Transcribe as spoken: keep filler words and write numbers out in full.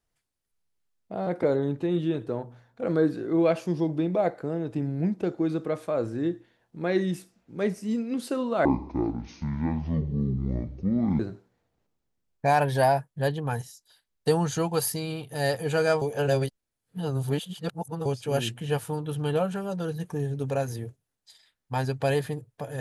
Ah, cara, eu entendi então. Cara, mas eu acho um jogo bem bacana, tem muita coisa pra fazer, mas mas e no celular? Cara, você já jogou alguma coisa? Cara, já, já demais. Tem um jogo assim, é, eu jogava, eu era, mano, o Witch depois quando eu eu acho Sim. que já foi um dos melhores jogadores, inclusive, do Brasil. Mas eu parei, fin-